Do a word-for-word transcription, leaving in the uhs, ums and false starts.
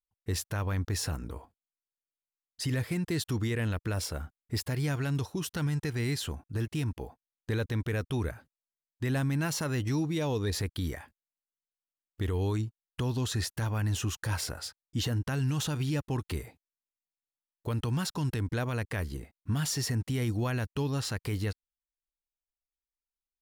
estaba empezando. Si la gente estuviera en la plaza, estaría hablando justamente de eso, del tiempo, de la temperatura, de la amenaza de lluvia o de sequía. Pero hoy todos estaban en sus casas y Chantal no sabía por qué. Cuanto más contemplaba la calle, más se sentía igual a todas aquellas